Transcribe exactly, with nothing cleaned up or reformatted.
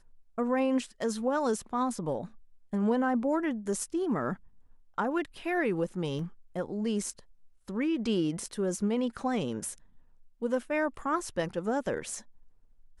arranged as well as possible, and when I boarded the steamer, I would carry with me at least three deeds to as many claims, with a fair prospect of others.